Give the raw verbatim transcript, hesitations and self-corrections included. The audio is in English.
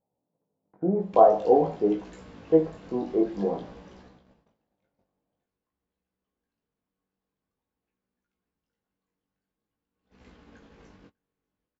three five zero six, six two eight one.